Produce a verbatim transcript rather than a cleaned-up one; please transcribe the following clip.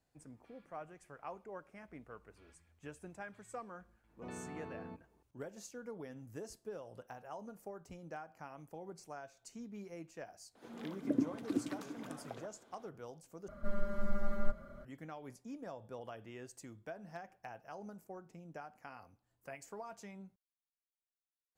some cool projects for outdoor camping purposes. Just in time for summer. We'll see you then. Register to win this build at element fourteen dot com forward slash T B H S, where you can join the discussion and suggest other builds for the... You can always email build ideas to benheck at element fourteen dot com. Thanks for watching.